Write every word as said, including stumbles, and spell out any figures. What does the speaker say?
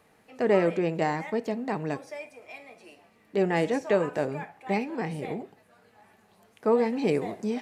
Tôi đều truyền đạt với chấn động lực. Điều này rất trừu tượng, ráng mà hiểu. Cố gắng hiểu nhé.